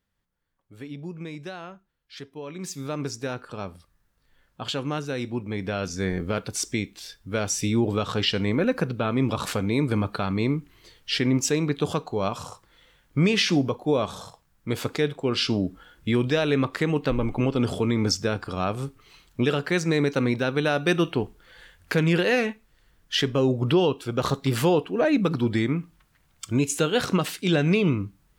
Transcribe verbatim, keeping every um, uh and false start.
ועיבוד מידע שפועלים סביבם בשדה הקרב. עכשיו, מה זה העיבוד מידע הזה, והתצפית, והסיור והחיישנים? אלה כטב"מים, רחפנים ומק"מים שנמצאים בתוך הכוח. מישהו בכוח, מפקד כלשהו, יודע למקם אותם במקומות הנכונים בשדה הקרב, לרכז מהם את המידע ולאבד אותו. כנראה שבאוגדות ובחטיבות, אולי בגדודים, נצטרך מפעילנים